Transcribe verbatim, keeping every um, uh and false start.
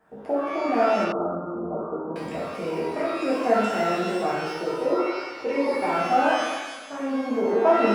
폭포나 뭐 이렇게 트레킹 한 자연도 많이 보고 그리고 나서 한 뭐 오 박